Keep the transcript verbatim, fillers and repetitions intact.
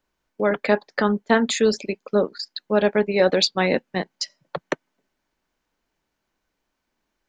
were kept contemptuously closed, whatever the others might admit.